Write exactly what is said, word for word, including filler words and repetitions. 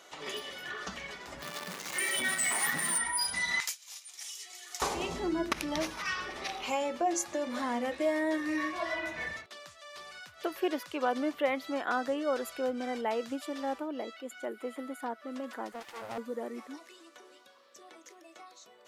एक मतलब है बस तुम्हारा प्यार। तो फिर उसके बाद में फ्रेंड्स में आ गई और उसके बाद मेरा लाइव भी चल रहा था और लाइव के चलते चलते साथ में मैं गाना बुला रही थी।